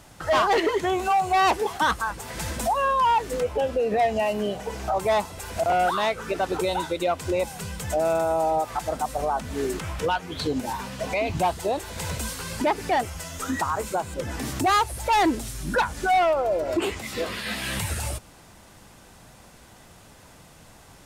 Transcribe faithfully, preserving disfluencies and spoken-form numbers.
Bingung kan? Wah, itu bisa nyanyi. Oke, okay. uh, next kita bikin video klip uh, cover-cover lagu lagu Sunda. Oke, okay, gaskan, gaskan, tarik gaskan, gaskan, gaskan.